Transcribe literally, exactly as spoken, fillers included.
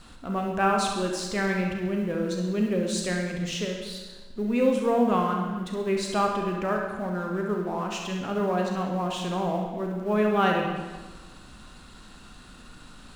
Among bowsplits staring into windows and windows staring into ships, the wheels rolled on until they stopped at a dark corner river-washed and otherwise not washed at all, where the boy alighted.